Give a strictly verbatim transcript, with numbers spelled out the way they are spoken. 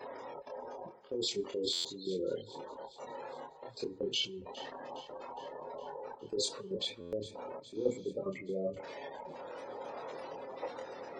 closer and closer to zero. Conviction at this point, the edge of the boundary line.